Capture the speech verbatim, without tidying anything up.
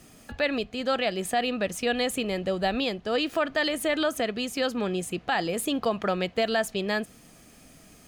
Ha permitido realizar inversiones sin endeudamiento y fortalecer los servicios municipales sin comprometer las finanzas.